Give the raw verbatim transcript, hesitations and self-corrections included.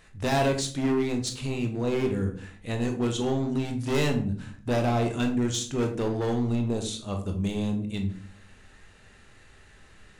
That experience came later, and it was only then that I understood the loneliness of the man in